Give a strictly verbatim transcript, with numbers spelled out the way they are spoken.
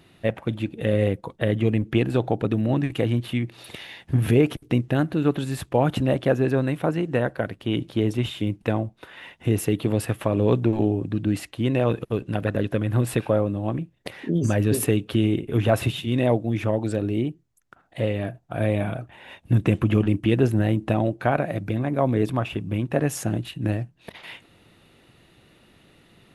época de, é, co- é, de Olimpíadas ou Copa do Mundo, que a gente vê que tem tantos outros esportes, né, que às vezes eu nem fazia ideia, cara, que, que existia. Então, esse aí que você falou do, do, do esqui, né, eu- eu, na verdade eu também não sei qual é o nome, mas eu Isso. sei que eu já assisti, né, alguns jogos ali, é, é, no tempo de Olimpíadas, né, então, cara, é bem legal mesmo, achei bem interessante, né.